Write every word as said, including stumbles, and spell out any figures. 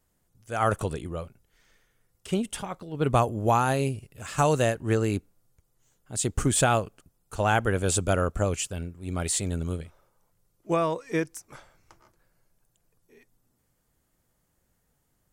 the article that you wrote. Can you talk a little bit about why, how that really, I say, proves out collaborative as a better approach than you might have seen in the movie? Well, it